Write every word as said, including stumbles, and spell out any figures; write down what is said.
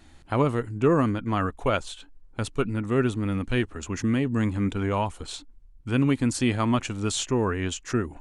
However, Durham, at my request, has put an advertisement in the papers which may bring him to the office. Then we can see how much of this story is true.